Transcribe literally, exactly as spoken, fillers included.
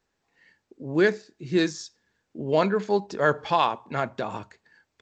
with his wonderful, or Pop, not Doc,